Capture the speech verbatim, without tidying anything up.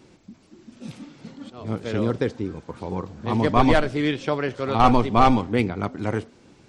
No, señor testigo, por favor. Vamos, es que vamos. Podía recibir sobres con otros vamos, tipos. Vamos, venga. La, la,